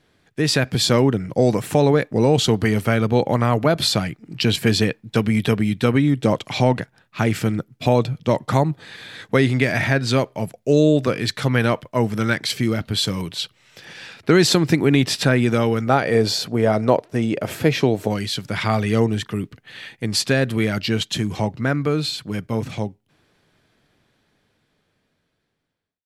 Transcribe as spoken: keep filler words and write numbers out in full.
This episode and all that follow it will also be available on our website. Just visit w w w dot hog dash pod dot com, where you can get a heads up of all that is coming up over the next few episodes. There is something we need to tell you though, and that is we are not the official voice of the Harley Owners Group. Instead, we are just two Hog members. We're both Hog